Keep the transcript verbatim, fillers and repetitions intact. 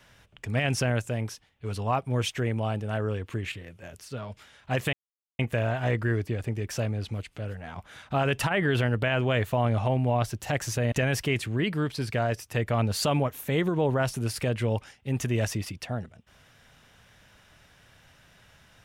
command center things. It was a lot more streamlined, and I really appreciated that. So I think that I agree with you. I think the excitement is much better now. Uh, the Tigers are in a bad way following a home loss to Texas A and M. Dennis Gates regroups his guys to take on the somewhat favorable rest of the schedule into the S E C tournament.